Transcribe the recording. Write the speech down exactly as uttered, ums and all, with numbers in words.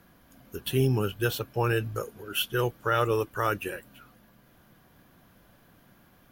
The team was disappointed but were still proud of the project.